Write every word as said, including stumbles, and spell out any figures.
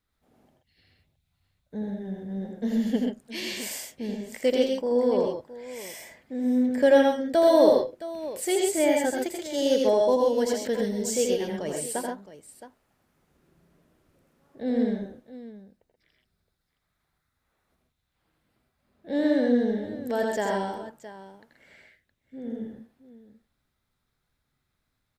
음, 음, 그리고, 음, 그럼 또 스위스에서 특히 먹어보고 싶은 음식 이런 거 있어? 음, 음, 맞아. 음,